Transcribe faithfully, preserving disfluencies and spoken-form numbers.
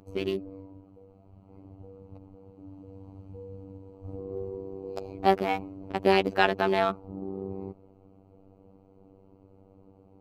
sweetie. Okay, I think I just got a thumbnail.